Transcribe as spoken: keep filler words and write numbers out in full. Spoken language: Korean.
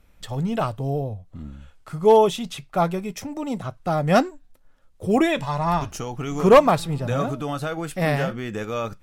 전이라도 음. 그것이 집 가격이 충분히 낮다면 고려해봐라. 그렇죠. 그리고 그런 말씀이잖아요. 내가 그동안 살고 싶은 예. 집이 내가